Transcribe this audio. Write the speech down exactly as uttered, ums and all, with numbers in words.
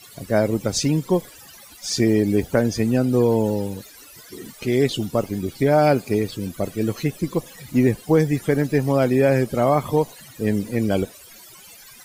acá de Ruta cinco, se le está enseñando qué es un parque industrial, qué es un parque logístico, y después diferentes modalidades de trabajo en, en la